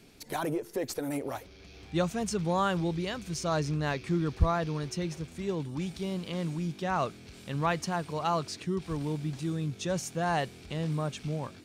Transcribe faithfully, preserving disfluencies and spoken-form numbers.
It's got to get fixed, and it ain't right. The offensive line will be emphasizing that Cougar pride when it takes the field week in and week out, and right tackle Alex Cooper will be doing just that and much more.